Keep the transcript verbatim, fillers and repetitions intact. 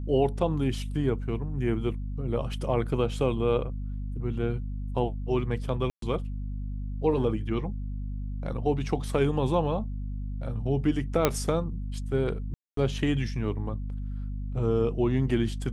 ortam değişikliği yapıyorum diyebilirim. Böyle işte arkadaşlarla böyle favori mekanlarımız var. Oralara gidiyorum. Yani hobi çok sayılmaz ama yani hobilik dersen işte mesela şeyi düşünüyorum ben. Ee, oyun geliştirme